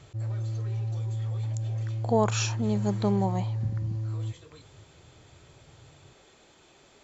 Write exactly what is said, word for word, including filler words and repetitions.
корж не выдумывай